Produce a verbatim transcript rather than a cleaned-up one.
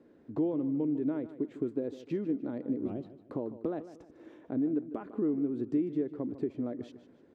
go on a Monday night, which was their student night, and it was right. called Blessed. And in the back room, there was a D J competition, like a